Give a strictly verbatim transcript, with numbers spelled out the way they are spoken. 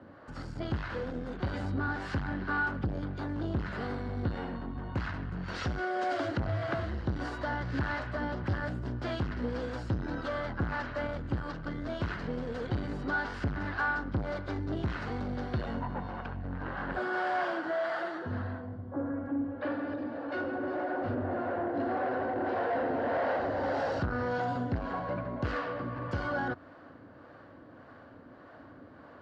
It's my turn, I'm getting even. It's that night that got the deepest. Yeah, I bet you believe it. It's my turn, I'm getting even.